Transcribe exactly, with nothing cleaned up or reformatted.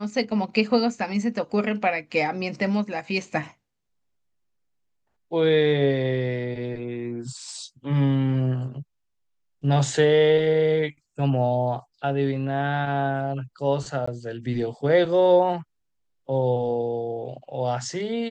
No sé, como qué juegos también se te ocurren para que ambientemos la fiesta. Pues, mm, no sé, como adivinar cosas del videojuego o, o así,